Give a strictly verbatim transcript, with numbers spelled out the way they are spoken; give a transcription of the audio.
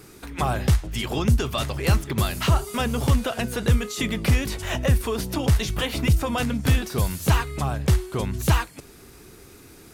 Mal, die Runde war doch ernst gemeint. Hat meine Runde einst ein Image hier gekillt? Elfo ist tot, ich sprech nicht von meinem Bild. Komm, sag mal, komm, sag